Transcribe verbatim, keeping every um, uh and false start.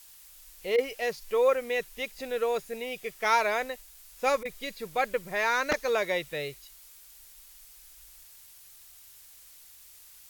एहि स्टोरमे तीक्ष्ण रोशनीक कारण सब किछु बड्ड भयानक लगैत अछि।